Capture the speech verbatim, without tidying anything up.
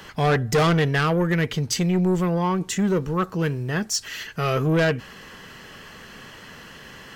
are done. And now we're going to continue moving along to the Brooklyn Nets, uh, who had